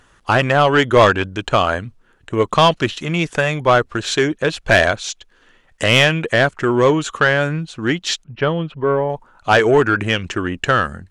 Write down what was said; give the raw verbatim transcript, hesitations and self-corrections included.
I now regarded the time to accomplish anything by pursuit as past, and after Rosecrans reached Jonesboro I ordered him to return.